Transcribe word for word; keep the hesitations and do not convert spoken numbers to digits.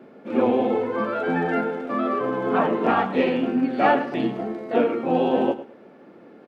Blå. Alla änglar sitter på